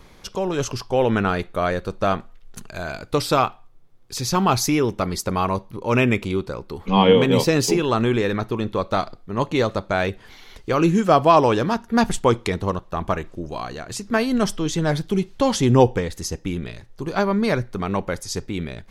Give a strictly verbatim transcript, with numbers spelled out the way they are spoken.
Ollut joskus kolmen aikaa, ja tota, tuossa se sama silta, mistä mä oon, on ennenkin juteltu, no, joo, menin joo, sen joo. sillan yli, eli mä tulin tuolta Nokialta päin, ja oli hyvä valo, ja mä, mäpäs poikkeen tuohon ottaan pari kuvaa, ja sitten mä innostuin siinä, ja se tuli tosi nopeasti se pimeä, tuli aivan mielettömän nopeasti se pimeä.